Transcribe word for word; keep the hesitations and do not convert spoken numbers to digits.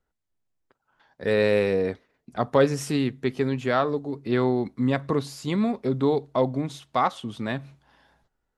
É, após esse pequeno diálogo, eu me aproximo, eu dou alguns passos, né?